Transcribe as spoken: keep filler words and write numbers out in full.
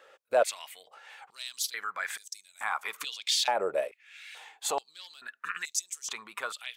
That's awful. Rams favored by fifteen and a half. It feels like Saturday. So Millman, it's interesting because I